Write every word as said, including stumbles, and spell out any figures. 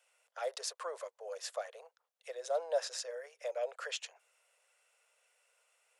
I disapprove of boys fighting. It is unnecessary and unchristian.